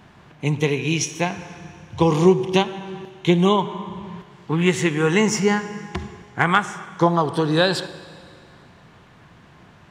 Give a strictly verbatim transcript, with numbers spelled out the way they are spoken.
entreguista, corrupta, que no hubiese violencia, además con autoridades